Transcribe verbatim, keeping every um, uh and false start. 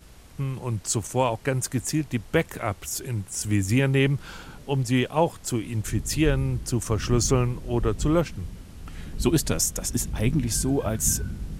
und zuvor auch ganz gezielt die Backups ins Visier nehmen, um sie auch zu infizieren, zu verschlüsseln oder zu löschen. So ist das. Das ist eigentlich so, als